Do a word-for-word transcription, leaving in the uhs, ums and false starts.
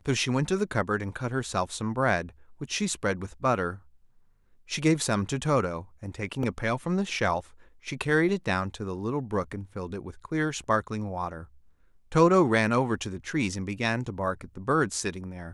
So she went to the cupboard and cut herself some bread, which she spread with butter. She gave some to Toto, and taking a pail from the shelf, she carried it down to the little brook and filled it with clear, sparkling water. Toto ran over to the trees and began to bark at the birds sitting there.